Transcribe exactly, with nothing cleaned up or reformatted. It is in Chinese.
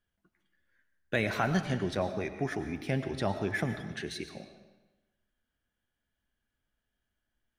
北韩的天主教会不属于天主教会圣统制系统。